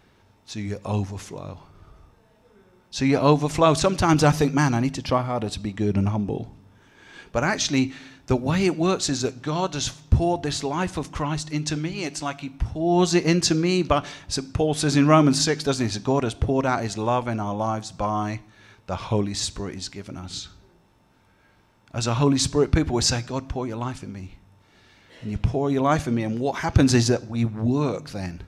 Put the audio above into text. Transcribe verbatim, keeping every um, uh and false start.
So you overflow. So you overflow. Sometimes I think, man, I need to try harder to be good and humble. But actually, the way it works is that God has poured this life of Christ into me. It's like he pours it into me. By, so Paul says in Romans six, doesn't he? He says, God has poured out his love in our lives by the Holy Spirit he's given us. As a Holy Spirit people, we say, God, pour your life in me. And you pour your life in me. And what happens is that we work then.